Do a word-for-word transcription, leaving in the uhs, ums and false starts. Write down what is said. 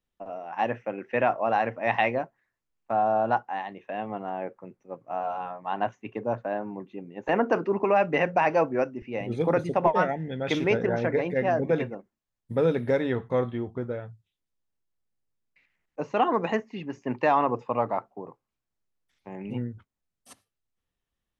عارف الفرق ولا عارف اي حاجه. فلا يعني فاهم، انا كنت ببقى مع نفسي كده فاهم، والجيم يعني زي ما انت بتقول كل واحد بيحب حاجه وبيودي فيها. يعني بالظبط، الكوره بس دي الكورة يا طبعا عم ماشي كميه يعني المشجعين ج- فيها ج- قد بدل كده. بدل الجري والكارديو وكده يعني. الصراحه ما بحسش باستمتاع وانا بتفرج على الكوره، فاهمني. مم.